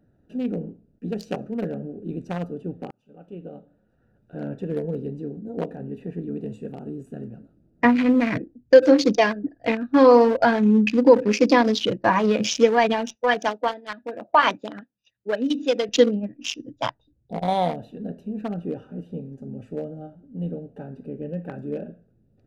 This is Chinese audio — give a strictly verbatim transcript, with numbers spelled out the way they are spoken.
是那种比较小众的人物，一个家族就把持了这个呃这个人物的研究，那我感觉确实有一点学阀的意思在里面了。啊，还蛮都都是这样的。然后，嗯，如果不是这样的学阀，也是外交外交官呐、或者画家、文艺界的知名人士的家庭。哦，是那听上去还挺怎么说呢？那种感觉给人的感觉